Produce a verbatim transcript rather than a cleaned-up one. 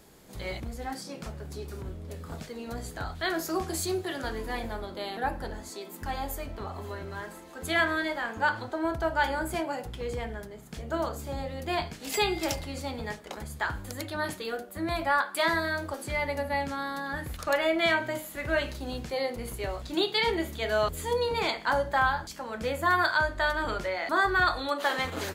珍しい形と思って買ってみました。でもすごくシンプルなデザインなのでブラックだし使いやすいとは思います。こちらのお値段がもともとがよんせんごひゃくきゅうじゅうえんなんですけど、セールでにせんきゅうひゃくきゅうじゅうえんになってました。続きましてよっつめがじゃーん、こちらでございます。これね、私すごい気に入ってるんですよ。気に入ってるんですけど、普通にねアウター、しかもレザーのアウターなのでまあまあ重ためっていう